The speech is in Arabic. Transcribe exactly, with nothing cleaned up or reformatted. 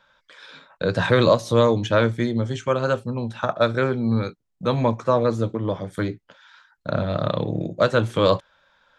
تحرير الأسرى ومش عارف إيه، مفيش ولا هدف منه متحقق غير إن دمر قطاع غزة كله حرفيا. آه، وقتل في